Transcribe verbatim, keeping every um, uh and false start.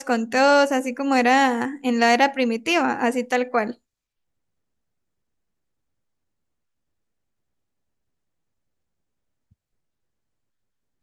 con todos, así como era en la era primitiva, así tal cual.